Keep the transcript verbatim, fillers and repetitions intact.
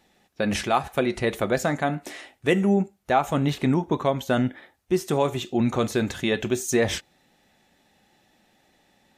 seine Schlafqualität verbessern kann. Wenn du davon nicht genug bekommst, dann bist du häufig unkonzentriert, du bist sehr